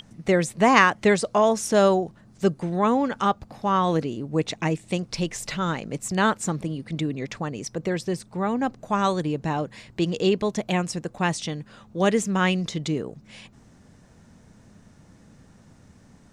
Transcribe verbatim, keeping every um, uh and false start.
there's that. There's also the grown-up quality, which I think takes time. It's not something you can do in your twenties, but there's this grown-up quality about being able to answer the question, what is mine to do?